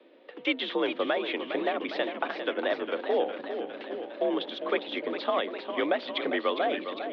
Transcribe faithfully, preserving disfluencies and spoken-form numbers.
Digital information can now be sent faster than ever before. Almost as quick as you can type, your message can be relayed.